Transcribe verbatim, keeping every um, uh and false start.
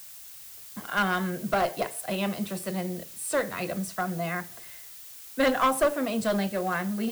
Um, but yes, I am interested in certain items from there. Then also from Angel Naked One, we